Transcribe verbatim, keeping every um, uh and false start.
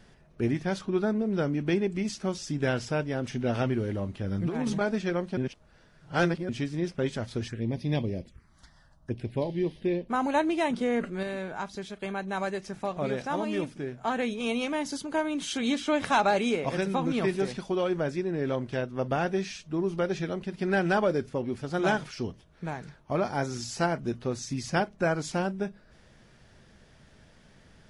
بلیط هست حدوداً نمیدونم یه بین بیست تا سی درصد یه همچین رقمی رو اعلام کردن. دو روز بعدش اعلام کردن هر چیزی نیست، برای افزایش قیمتی نباید اتفاق بیفته. معمولا میگن که افزایش قیمت نباید اتفاق آره بیفته، اما میفته. آره یعنی من احساس میکنم این شو... یه شوی خبریه، اتفاق میفته. آخه که خود آقای وزیر این اعلام کرد و بعدش دو روز بعدش اعلام کرد که نه نباید اتفاق بیفته، اصلا لغو شد. بله. حالا از صد تا سیصد درصد